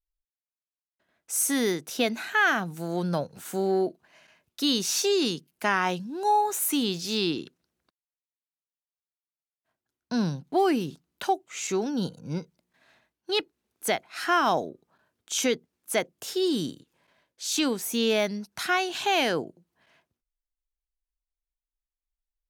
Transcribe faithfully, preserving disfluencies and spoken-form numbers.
使天下無農夫，幾時該餓死矣。吾輩讀書人，入則校，出則體，首先太后。